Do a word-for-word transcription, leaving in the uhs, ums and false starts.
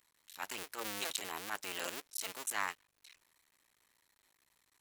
phá thành công nhiều chuyên án ma túy lớn xuyên quốc gia.